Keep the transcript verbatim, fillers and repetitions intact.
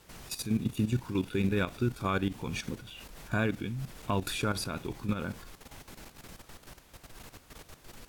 Meclis'in ikinci kurultayında yaptığı tarihi konuşmadır. Her gün altışar saat okunarak